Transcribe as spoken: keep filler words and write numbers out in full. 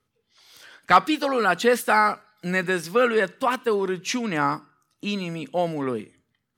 Capitolul acesta ne dezvăluie toată urăciunea inimii omului.